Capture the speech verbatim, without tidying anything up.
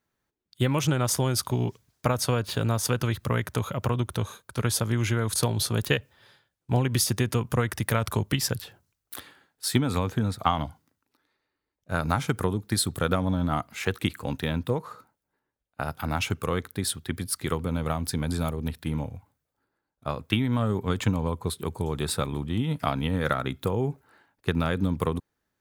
Je možné na Slovensku pracovať na svetových projektoch a produktoch, ktoré sa využívajú v celom svete? Mohli by ste tieto projekty krátko opísať? Siemens Healthineers áno. Naše produkty sú predávané na všetkých kontinentoch a naše projekty sú typicky robené v rámci medzinárodných tímov. Tímy majú väčšinou veľkosť okolo desať ľudí a nie je raritou, keď na jednom produkte